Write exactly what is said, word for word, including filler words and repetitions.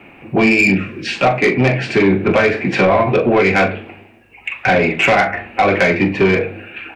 we've stuck it next to the bass guitar that already had a track allocated to it,